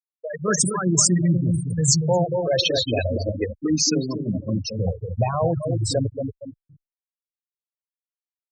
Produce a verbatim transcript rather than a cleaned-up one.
Diversify your savings with small, precious metals and get free silver from each gold. Now,